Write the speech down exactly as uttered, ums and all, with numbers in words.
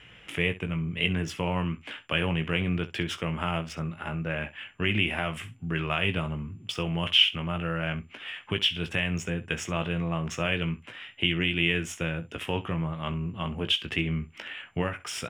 faith in him in his form by only bringing the two scrum halves, and and uh, really have relied on him so much. No matter um, which of the tens they, they slot in alongside him, he really is the the fulcrum on, on which the team works.